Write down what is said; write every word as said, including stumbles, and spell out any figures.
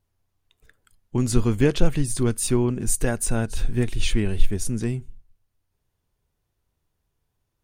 Unsere wirtschaftliche Situation ist derzeit wirklich schwierig, wissen Sie.